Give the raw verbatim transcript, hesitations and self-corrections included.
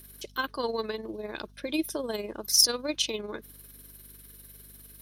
Aqua women wear a pretty fillet of silver chainwork.